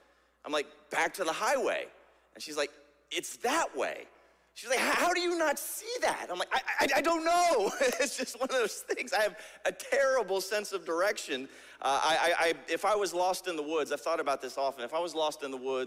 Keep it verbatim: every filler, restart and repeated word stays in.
I'm like, back to the highway. And she's like, it's that way. She's like, how do you not see that? I'm like, I, I, I don't know. It's just one of those things. I have a terrible sense of direction. Uh, I, I, if I was lost in the woods, I've thought about this often. If I was lost in the woods,